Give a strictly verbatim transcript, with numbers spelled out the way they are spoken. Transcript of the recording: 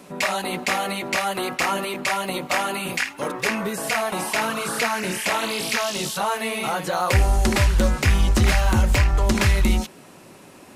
पानी पानी पानी पानी पानी पानी और तुम भी सानी सानी सानी सानी सानी सानी आ जाओ